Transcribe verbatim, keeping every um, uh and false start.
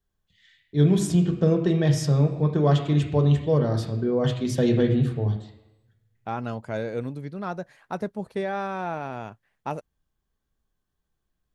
Eu não sinto tanta imersão quanto eu acho que eles podem explorar, sabe? Eu acho que isso aí vai vir forte. Ah, não, cara, eu não duvido nada. Até porque a, a